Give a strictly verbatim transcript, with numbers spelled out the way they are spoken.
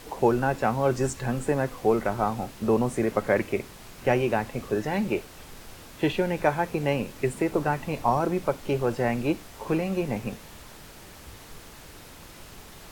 खोलना चाहूँ और जिस ढंग से मैं खोल रहा हूँ दोनों सिरे पकड़ के, क्या ये गांठें खुल जाएंगे? शिष्यों ने कहा कि नहीं, इससे तो गांठें और भी पक्की हो जाएंगी, खुलेंगी नहीं।